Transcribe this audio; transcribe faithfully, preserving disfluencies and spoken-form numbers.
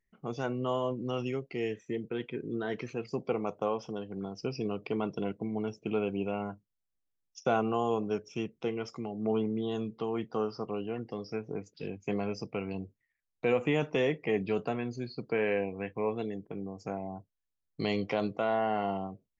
O sea, no, no digo que siempre hay que, hay que ser súper matados en el gimnasio, sino que mantener como un estilo de vida sano, donde sí tengas como movimiento y todo ese rollo, entonces, este, se me hace súper bien. Pero fíjate que yo también soy súper de juegos de Nintendo, o sea, me encanta.